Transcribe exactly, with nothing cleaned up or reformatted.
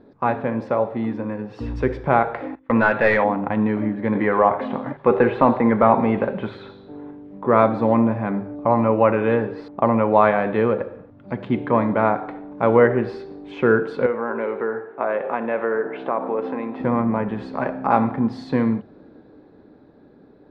high-fin selfies and his six-pack. From that day on, I knew he was going to be a rock star. But there's something about me that just grabs onto him. I don't know what it is. I don't know why I do it. I keep going back. I wear his shirts over and over. I, I never stop listening to him. I just, I, I'm consumed.